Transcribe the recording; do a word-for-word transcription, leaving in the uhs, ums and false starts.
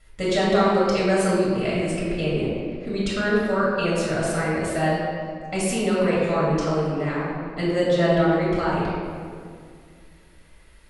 The gendarme looked irresolutely at his companion, who returned for answer a sign that said, "I see no great harm in telling you now," and the gendarme replied,